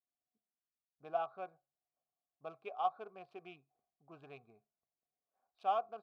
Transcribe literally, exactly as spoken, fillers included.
بالآخر بلکہ آخر میں سے بھی گزریں گے۔ سعد